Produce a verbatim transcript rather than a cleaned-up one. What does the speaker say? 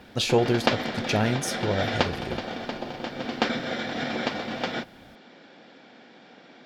the shoulders of the giants who are ahead of you.